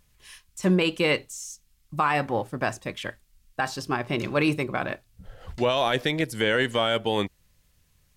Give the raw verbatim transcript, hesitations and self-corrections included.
to make it viable for Best Picture. That's just my opinion. What do you think about it? Well, I think it's very viable. And